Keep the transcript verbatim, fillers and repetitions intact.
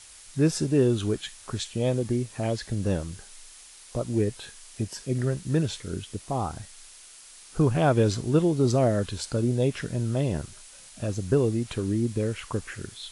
This it is which Christianity has condemned, but which its ignorant ministers defy, who have as little desire to study nature and man as ability to read their scriptures.